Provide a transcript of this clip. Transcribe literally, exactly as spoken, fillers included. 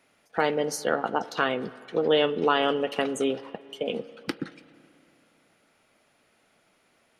Prime Minister at that time, William Lyon Mackenzie King.